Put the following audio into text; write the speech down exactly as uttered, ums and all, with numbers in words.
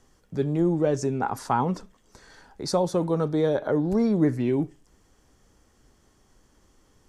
the new resin that I found. It's also going to be a, a re-review